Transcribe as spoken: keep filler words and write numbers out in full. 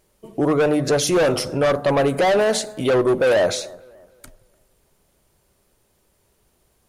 Organitzacions nord-americanes i europees.